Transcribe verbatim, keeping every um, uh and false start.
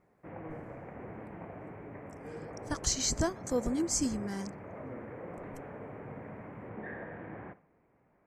Taqcict-a tuḍen imsigman.